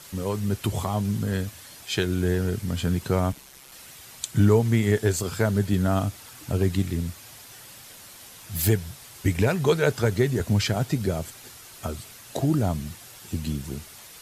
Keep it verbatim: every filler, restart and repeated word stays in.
מאוד מתוחם של מה שנקרא לא מאזרחי המדינה הרגילים. ובגלל גודל הטרגדיה, כמו שאת הגבת, אז כולם הגיבו.